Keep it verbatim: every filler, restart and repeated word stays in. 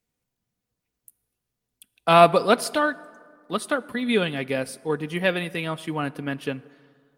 Uh, but let's start. Let's start previewing, I guess. Or did you have anything else you wanted to mention